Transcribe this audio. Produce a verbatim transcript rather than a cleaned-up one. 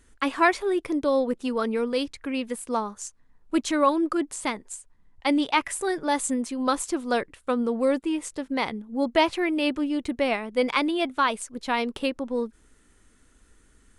I heartily condole with you on your late grievous loss, with your own good sense, and the excellent lessons you must have learnt from the worthiest of men will better enable you to bear than any advice which I am capable of.